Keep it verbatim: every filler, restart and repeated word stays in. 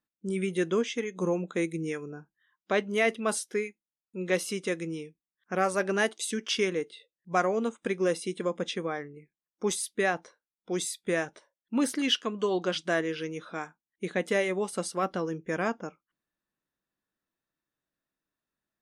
не видя дочери, громко и гневно. «Поднять мосты, гасить огни, разогнать всю челядь, баронов пригласить в опочивальни. Пусть спят, пусть спят. Мы слишком долго ждали жениха, и хотя его сосватал император,